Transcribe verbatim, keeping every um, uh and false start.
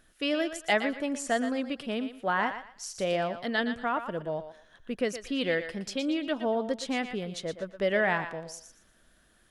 Felix, everything suddenly became flat, stale, and unprofitable because Peter continued to hold the championship of bitter apples.